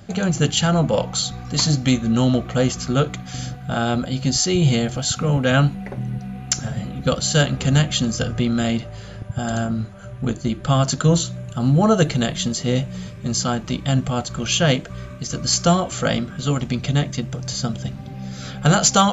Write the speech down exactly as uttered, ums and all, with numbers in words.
We go into the channel box. This would be the normal place to look. Um, you can see here, if I scroll down, uh, you've got certain connections that have been made um, with the particles, and one of the connections here inside the end particle shape is that the start frame has already been connected but to something, and that start